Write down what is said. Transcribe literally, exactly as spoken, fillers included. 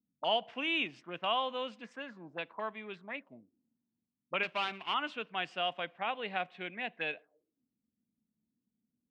all pleased with all those decisions that Corby was making. But if I'm honest with myself, I probably have to admit that